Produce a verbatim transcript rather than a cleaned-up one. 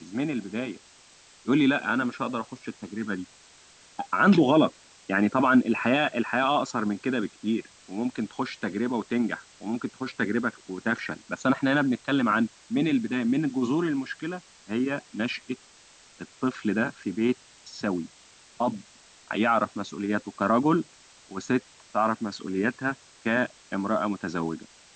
من البدايه يقول لي لا انا مش هقدر اخش التجربه دي، عنده غلط. يعني طبعا الحياه الحياه اقصر من كده بكتير، وممكن تخش تجربه وتنجح وممكن تخش تجربه وتفشل، بس احنا هنا بنتكلم عن من البدايه، من جذور المشكله هي نشأة الطفل ده في بيت سوي. اب يعرف مسؤولياته كرجل، وست تعرف مسؤولياتها كامرأة متزوجة.